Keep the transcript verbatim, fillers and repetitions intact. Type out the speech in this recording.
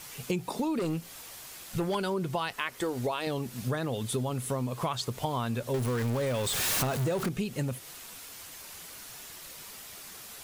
including the one owned by actor Ryan Reynolds, the one from across the pond over in Wales. Uh, they'll compete in the